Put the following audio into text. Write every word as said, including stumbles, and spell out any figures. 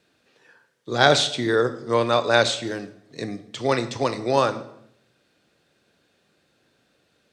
Last year, well, not last year, in, in twenty twenty-one,